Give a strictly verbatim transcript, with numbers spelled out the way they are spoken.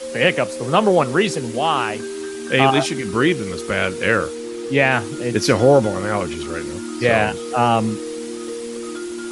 the hiccups. The number one reason why. Hey, at uh, least you can breathe in this bad air. Yeah. It's, it's a horrible on allergies right now. Yeah. So. Um,